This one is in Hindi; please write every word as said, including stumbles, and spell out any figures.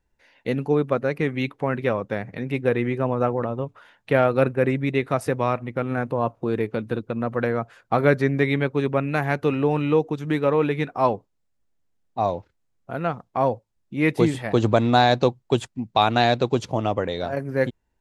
इनको भी पता है कि वीक पॉइंट क्या होता है, इनकी गरीबी का मजाक उड़ा दो। क्या अगर गरीबी रेखा से बाहर निकलना है तो आपको ये रेखा दर करना पड़ेगा। अगर जिंदगी में कुछ बनना है तो लोन लो, कुछ भी करो, लेकिन आओ। आओ। है ना, आओ। ये चीज कुछ है। कुछ बनना है तो कुछ पाना है तो कुछ खोना पड़ेगा। एग्जैक्ट।